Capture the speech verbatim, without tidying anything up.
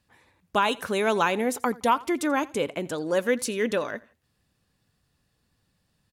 Bite Clear aligners are doctor-directed and delivered to your door.